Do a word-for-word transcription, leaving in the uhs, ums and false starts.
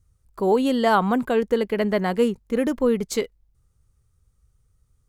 கோயில்ல அம்மன் கழுத்துல கிடந்த நகை திருடு போயிடுச்சு.